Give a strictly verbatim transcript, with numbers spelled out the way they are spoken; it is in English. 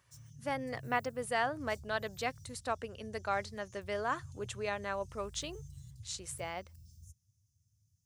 Then Mademoiselle might not object to stopping in the garden of the villa, which we are now approaching, she said.